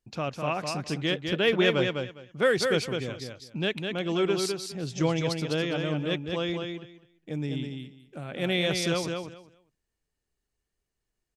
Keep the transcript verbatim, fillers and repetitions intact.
Todd, Todd Fox, Fox, and to get, today, today we have a, we have a very special, special guest. guest. Nick, Nick Megaludis is, is joining us today. I know Nick, Nick played in the uh, N A S L with